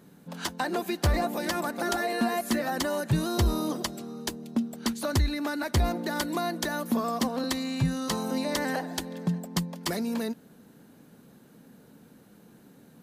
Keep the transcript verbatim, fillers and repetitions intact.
I know fit tire for you, but I like like say I know do. Suddenly man I come down, man down for only you, yeah. Many men.